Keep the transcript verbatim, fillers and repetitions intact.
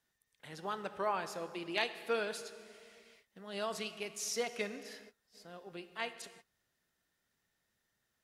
has won the prize. So it'll be the eight first. Emily Aussie gets second. So it will be eight